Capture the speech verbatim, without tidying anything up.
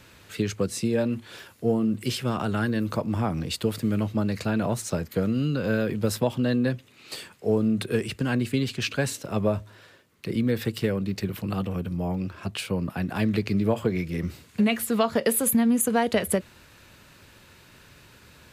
viel spazieren. Und ich war alleine in Kopenhagen. Ich durfte mir noch mal eine kleine Auszeit gönnen äh, übers Wochenende. Und äh, ich bin eigentlich wenig gestresst, aber der E-Mail-Verkehr und die Telefonate heute Morgen hat schon einen Einblick in die Woche gegeben. Nächste Woche ist es nämlich soweit. Da ist der